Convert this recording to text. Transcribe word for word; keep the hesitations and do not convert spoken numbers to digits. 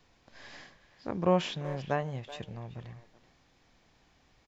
заброшенное здание в чернобыле